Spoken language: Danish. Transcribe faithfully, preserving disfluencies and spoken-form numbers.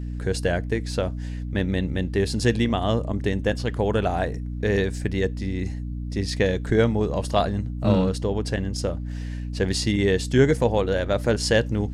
køre stærkt, ikke? Så, men, men, men det er sådan set lige meget, om det er en dansk rekord eller ej, øh, fordi at de, de skal køre mod Australien og mm. Storbritannien, så, så jeg vil sige, styrkeforholdet er i hvert fald sat nu.